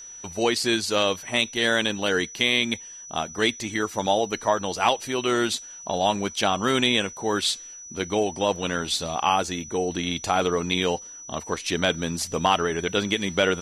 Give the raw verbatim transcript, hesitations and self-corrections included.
voices of Hank Aaron and Larry King. Uh, great to hear from all of the Cardinals outfielders, along with John Rooney, and, of course, the Gold Glove winners, uh, Ozzie, Goldie, Tyler O'Neill, uh, of course, Jim Edmonds, the moderator. There doesn't get any better than